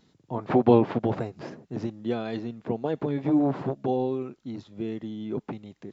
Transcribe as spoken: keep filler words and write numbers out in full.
on football football fans as in ya as in from my point of view football is very opinionated